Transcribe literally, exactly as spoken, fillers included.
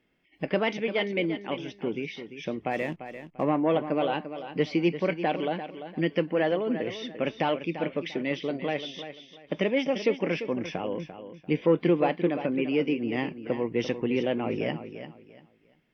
Acabats brillantment els estudis, son pare, home molt acabalat, decidí portar-la una temporada a Londres per tal que hi perfeccionés l'anglès. A través del seu corresponsal li fou trobat una família digna que volgués acollir la noia.